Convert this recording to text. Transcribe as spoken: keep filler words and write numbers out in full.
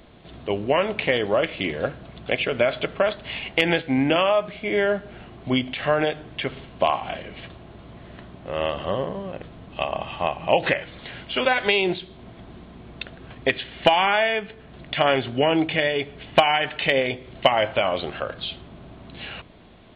the one K right here, make sure that's depressed. In this knob here, we turn it to five. Uh-huh. Uh-huh. Okay. So that means it's five times one K, five K, five thousand hertz.